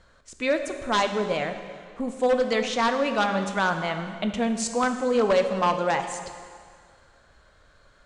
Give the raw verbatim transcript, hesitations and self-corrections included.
Spirits of pride were there, who folded their shadowy garments round them and turned scornfully away from all the rest.